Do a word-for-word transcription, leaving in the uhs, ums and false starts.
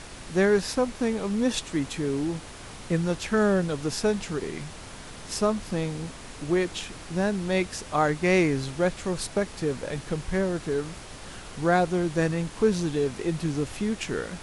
There is something of mystery, too, in the turn of the century, something which then makes our gaze retrospective and comparative rather than inquisitive into the future.